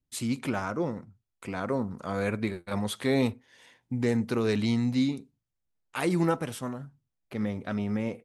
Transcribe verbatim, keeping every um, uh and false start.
Sí, claro, claro. A ver, digamos que dentro del indie hay una persona que me, a mí me